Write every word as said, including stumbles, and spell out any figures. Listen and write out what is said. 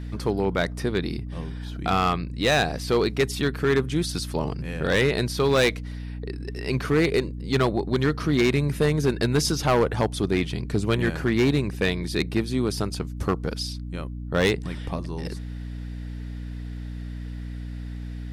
frontal lobe activity. Oh, sweet. Um, yeah, so it gets your creative juices flowing, yeah. right? And so like, and create, and, you know, when you're creating things, and, and this is how it helps with aging, because when yeah. you're creating things, it gives you a sense of purpose. Yep. Right? Like puzzles. It,